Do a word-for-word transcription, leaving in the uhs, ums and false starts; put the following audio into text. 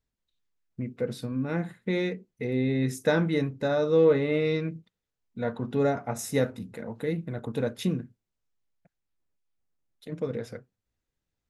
Mi personaje eh, está ambientado en la cultura asiática, ¿ok? En la cultura china. ¿Quién podría ser?